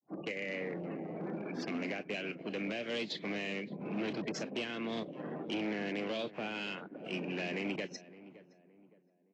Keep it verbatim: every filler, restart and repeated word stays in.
che sono legati al food and beverage. Come noi tutti sappiamo, in, in Europa il, le indicazioni